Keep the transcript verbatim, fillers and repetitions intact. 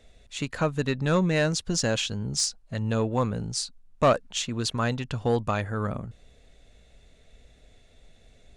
She coveted no man's possessions and no woman's, but she was minded to hold by her own.